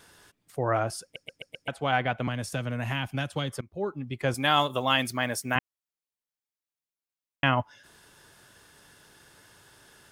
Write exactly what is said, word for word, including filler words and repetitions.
for us. That's why I got the minus seven and a half. And that's why it's important, because now the line's minus nine. Now,